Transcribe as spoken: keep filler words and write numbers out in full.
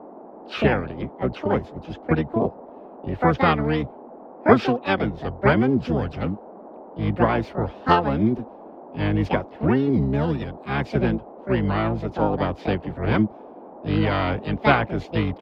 charity of choice, which is pretty cool. The first honoree, Herschel Evans of Bremen, Georgia. He drives for Holland, and he's got three million accident-free miles. It's all about safety for him. He, uh, in fact, is the